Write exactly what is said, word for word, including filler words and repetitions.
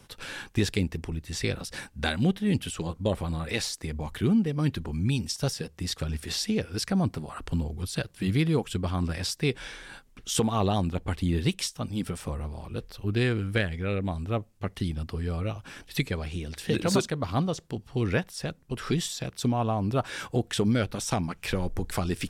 Det ska inte politiseras. Däremot är det ju inte så att bara för att man har S D-bakgrund är man ju inte på minsta sätt diskvalificerad. Det ska man inte vara på något sätt. Vi vill ju också behandla S D som alla andra partier i riksdagen inför förra valet. Och det vägrar de andra partierna då att göra. Det tycker jag var helt fel. Man ska behandlas på, på rätt sätt, på ett schysst sätt som alla andra. Och så möta samma krav på kvalifikationer